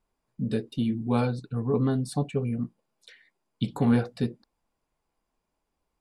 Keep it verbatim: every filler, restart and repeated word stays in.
that he was a Roman centurion. He converted